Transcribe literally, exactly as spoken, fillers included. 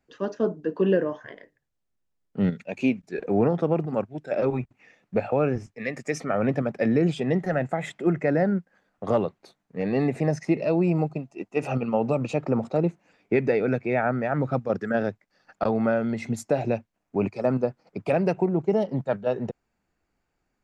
تفضفض بكل راحة يعني. امم اكيد. ونقطه برضو مربوطه قوي بحوار إز- ان انت تسمع وان انت ما تقللش، ان انت ما ينفعش تقول كلام غلط. يعني ان في ناس كتير قوي ممكن ت- تفهم الموضوع بشكل مختلف، يبدا يقول لك ايه يا عم، يا عم كبر دماغك، او ما مش مستاهله. والكلام ده الكلام ده كله كده انت بدا انت